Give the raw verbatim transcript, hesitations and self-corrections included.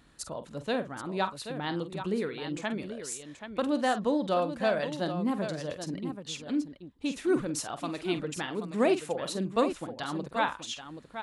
scored for the third round, the Oxford man looked bleary and tremulous, but with that bulldog courage that never deserts an Englishman, he threw himself on the Cambridge man with great force, and both went down with a crash.